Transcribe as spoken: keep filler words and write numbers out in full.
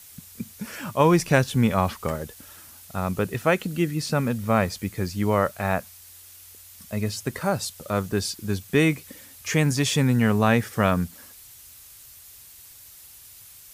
Always catch me off guard. Uh, but if I could give you some advice, because you are at, I guess, the cusp of this this big transition in your life from